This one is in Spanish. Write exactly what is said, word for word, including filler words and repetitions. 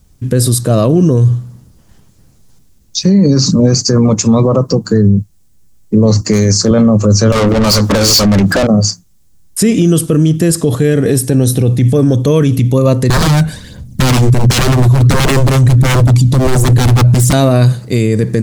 pesos cada uno. Sí, es este mucho más barato que los que suelen ofrecer algunas empresas americanas. Sí, y nos permite escoger este nuestro tipo de motor y tipo de batería para intentar a lo mejor tener un dron que pueda un poquito más de carga pesada, eh, dependiendo